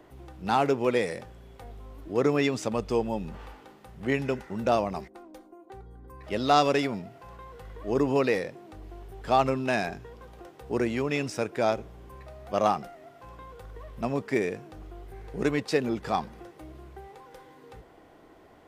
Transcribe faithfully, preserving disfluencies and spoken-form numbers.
நாடு போலே ஒருமையும் சமத்துவமும் மீண்டும் உண்டாவனம். எல்லாவரையும் ஒருபோலே காணுன்ன ஒரு யூனியன் சர்க்கார் வரான். நமக்கு ஒருமிச்ச நில்காம்.